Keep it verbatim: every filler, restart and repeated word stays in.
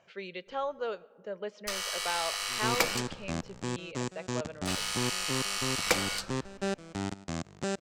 for you to tell the, the listeners about how you came to be in a Sex, Love, and Romantic.